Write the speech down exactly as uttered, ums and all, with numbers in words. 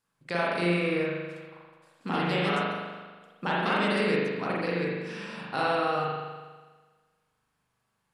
I Mark David. Mark David. Mark David. Uh,